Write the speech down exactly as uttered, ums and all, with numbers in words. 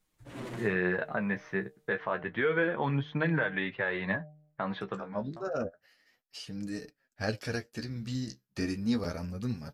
e, annesi vefat ediyor ve onun üstünden ilerliyor hikaye yine. Yanlış Tamam hatırlamıyorsam. da şimdi her karakterin bir derinliği var, anladın mı?